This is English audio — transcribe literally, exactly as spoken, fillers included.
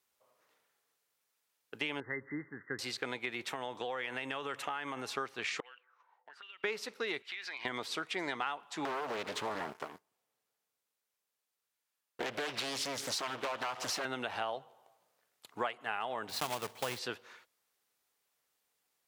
The demons hate Jesus because he's going to get eternal glory, and they know their time on this earth is short. And so they're basically accusing him of searching them out too early to torment them. They beg Jesus, the Son of God, not to send them to hell right now or into some other place of